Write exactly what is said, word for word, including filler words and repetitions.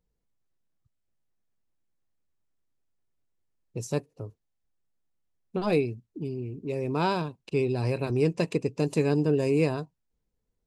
Exacto. No, y, y, y además que las herramientas que te están entregando en la I A